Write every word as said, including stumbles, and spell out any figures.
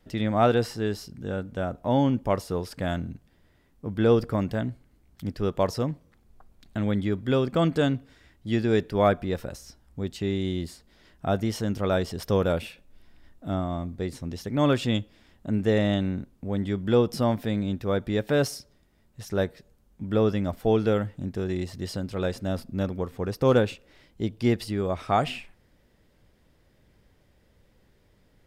Ethereum addresses that, that own parcels can upload content into the parcel. And when you upload content, you do it to I P F S, which is a decentralized storage uh, based on this technology. And then when you upload something into I P F S, it's like uploading a folder into this decentralized ne network for the storage. It gives you a hash.